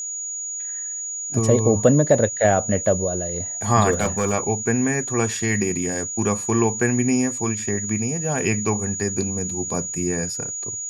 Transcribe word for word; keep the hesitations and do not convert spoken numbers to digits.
तो अच्छा, ये ओपन में कर रखा है आपने टब वाला ये हाँ, जो है? टब वाला ओपन में थोड़ा शेड एरिया है, पूरा फुल ओपन भी नहीं है, फुल शेड भी नहीं है, जहाँ एक दो घंटे दिन में धूप आती है ऐसा तो।